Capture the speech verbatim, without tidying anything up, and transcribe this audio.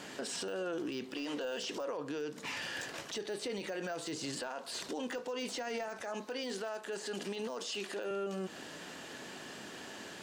Să îi prindă și, mă rog, cetățenii care mi-au sesizat spun că poliția i-a cam prins dacă sunt minori și că